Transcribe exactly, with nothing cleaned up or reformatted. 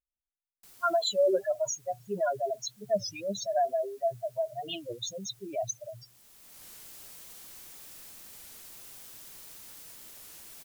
Amb això, la capacitat final de l'explotació serà de vuitanta-quatre mil nou-cents pollastres.